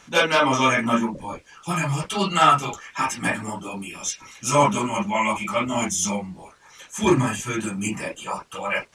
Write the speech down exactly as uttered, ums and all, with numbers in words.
De nem az a legnagyobb baj, hanem ha tudnátok, hát megmondom mi az. Zardonodban lakik a nagy zombor. Furmányföldön mindenki attól repp.